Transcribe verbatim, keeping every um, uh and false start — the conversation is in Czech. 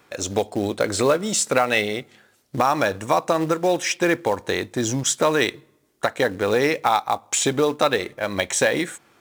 z boku, tak z levé strany máme dva Thunderbolt čtyři porty, ty zůstaly tak, jak byly a, a přibyl tady MagSafe.